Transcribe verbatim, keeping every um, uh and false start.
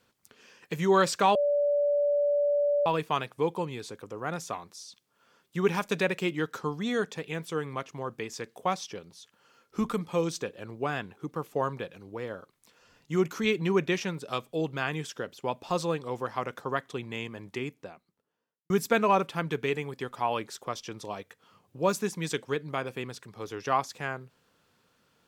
If you were a scholar of polyphonic vocal music of the Renaissance, you would have to dedicate your career to answering much more basic questions. Who composed it and when? Who performed it and where? You would create new editions of old manuscripts while puzzling over how to correctly name and date them. You would spend a lot of time debating with your colleagues questions like, was this music written by the famous composer Josquin?